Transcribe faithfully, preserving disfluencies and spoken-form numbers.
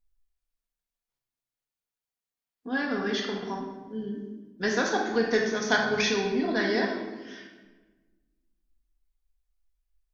Ouais, ouais, ouais, je comprends. Mhm. Mais ça, ça pourrait peut-être s'accrocher au mur d'ailleurs.